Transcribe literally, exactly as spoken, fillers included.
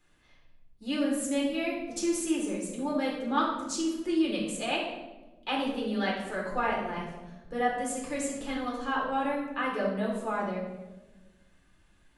You and Smid here, the two Caesars, and we'll make the monk the chief of the eunuchs, eh? Anything you like for a quiet life, but up this accursed kennel of hot water, I go no farther.